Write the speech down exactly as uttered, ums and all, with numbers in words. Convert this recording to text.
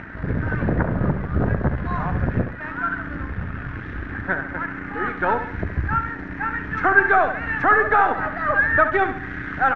There you go. Turn and go! Turn and go! Now give him!